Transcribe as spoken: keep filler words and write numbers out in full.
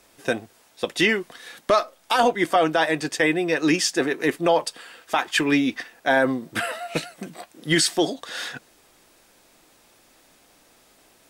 then it's up to you. But I hope you found that entertaining, at least, if, if not factually um, useful.